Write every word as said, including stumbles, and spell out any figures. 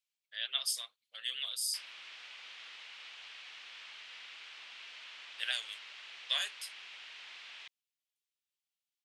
هي ناقصة، اليوم ناقص. يا لهوي، ضاعت.